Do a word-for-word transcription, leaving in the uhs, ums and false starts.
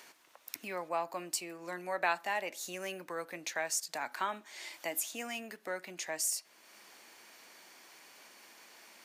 You are welcome to learn more about that at healing broken trust dot com. That's healing broken trust dot com.